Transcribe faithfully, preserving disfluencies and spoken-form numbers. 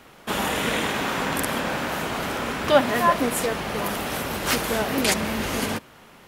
对，很小。这个一两年。